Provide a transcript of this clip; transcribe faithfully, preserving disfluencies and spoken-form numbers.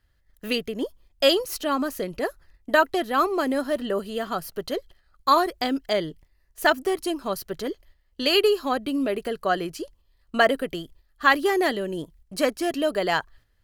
వీటిని AIIMS trauma centre, doctor Ram Manohar Lohia hospital RML, Safdarjung hospital, lady Hardinge medical college, మరొకటి హర్యానాలోని ఝజ్జర్లో గల